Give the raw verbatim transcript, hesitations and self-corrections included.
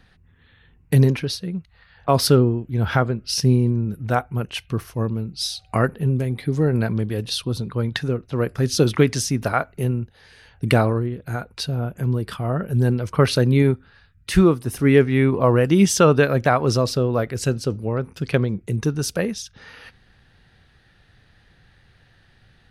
and interesting. Also, you know, haven't seen that much performance art in Vancouver, and that maybe I just wasn't going to the, the right place. So it was great to see that in the gallery at uh, Emily Carr. And then, of course, I knew two of the three of you already, so that like that was also like a sense of warmth coming into the space.